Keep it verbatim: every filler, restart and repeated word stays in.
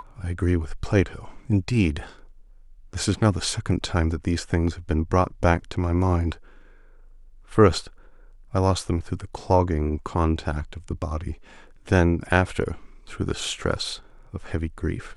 I agree with Plato. Indeed, this is now the second time that these things have been brought back to my mind. First, I lost them through the clogging contact of the body, then after, through the stress of heavy grief.